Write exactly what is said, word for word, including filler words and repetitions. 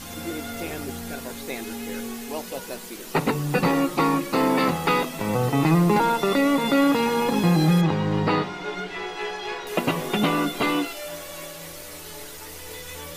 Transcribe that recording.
Beginning ten, which is kind of our standard here. Well plus that Cedar.